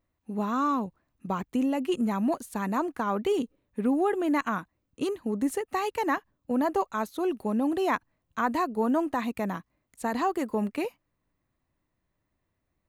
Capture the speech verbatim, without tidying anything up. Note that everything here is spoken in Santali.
ᱳᱣᱟᱣ! ᱵᱟᱹᱛᱤᱞ ᱞᱟᱹᱜᱤᱫ ᱧᱟᱢᱚᱜ ᱥᱟᱱᱟᱢ ᱠᱟᱹᱣᱰᱤ ᱨᱩᱣᱟᱹᱲ ᱢᱮᱱᱟᱜᱼᱟ ᱾ ᱤᱧ ᱦᱩᱫᱤᱥᱮᱫ ᱛᱟᱦᱮᱸᱠᱟᱱᱟ ᱚᱱᱟ ᱫᱚ ᱟᱥᱚᱞ ᱜᱚᱱᱚᱝ ᱨᱮᱭᱟᱜ ᱟᱫᱷᱟ ᱜᱚᱱᱚᱝ ᱛᱟᱦᱮᱸ ᱠᱟᱱᱟ ᱾ ᱥᱟᱨᱦᱟᱣ ᱜᱮ ᱜᱚᱢᱠᱮ ᱾